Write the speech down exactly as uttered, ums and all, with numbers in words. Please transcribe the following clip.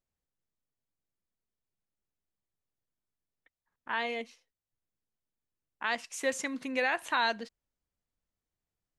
Ai, acho, acho que isso ia ser muito engraçado.